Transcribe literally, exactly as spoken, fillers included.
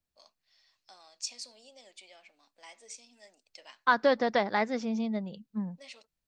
呃，千颂伊那个剧叫什么？来自星星的你，对吧？啊，对对对，来自星星的你，嗯。那时候